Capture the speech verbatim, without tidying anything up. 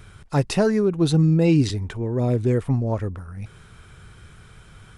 I tell you, it was amazing to arrive there from Waterbury.